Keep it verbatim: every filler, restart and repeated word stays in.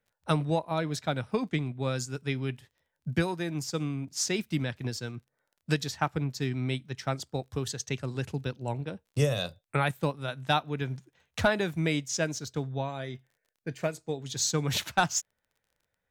And what I was kind of hoping was that they would build in some safety mechanism that just happened to make the transport process take a little bit longer. Yeah. And I thought that that would have kind of made sense as to why the transport was just so much faster.